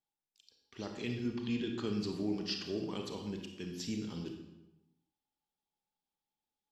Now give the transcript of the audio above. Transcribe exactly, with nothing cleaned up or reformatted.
Plug-in-Hybride können sowohl mit Strom als auch mit Benzin angetrieben